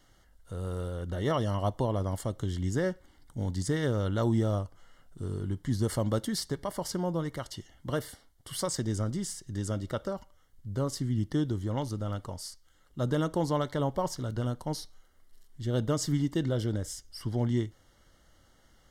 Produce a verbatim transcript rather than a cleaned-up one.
Euh, d'ailleurs, il y a un rapport la dernière fois que je lisais, où on disait euh, là où il y a euh, le plus de femmes battues, ce n'était pas forcément dans les quartiers. Bref, tout ça, c'est des indices et des indicateurs d'incivilité, de violence, de délinquance. La délinquance dans laquelle on parle, c'est la délinquance, je dirais, d'incivilité de la jeunesse, souvent liée